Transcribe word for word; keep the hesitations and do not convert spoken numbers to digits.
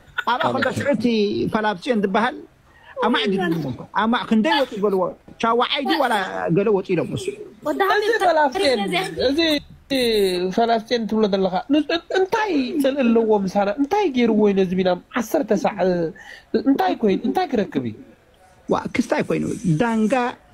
أبا خلص عتي فلابسين دبهل أما عدي أما كندي وتقولوا شاو عيدي ولا قالوا وتيلهم مسؤول. زي فلابسين زي فلابسين تقول دلها انتاي تلقوا مسحنا انتاي جيروين زبينا عصر تسع انتاي كوين انتاي كركبي. وكستاي كوين دانجا